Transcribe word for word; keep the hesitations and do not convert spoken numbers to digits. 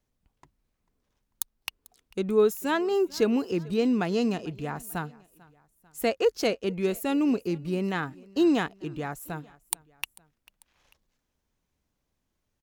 Aduosia ne nkyɛmu ebien ma yɛnya aduasa. Sɛ ekyɛ aduasa no mu ebien a, inya aduasa.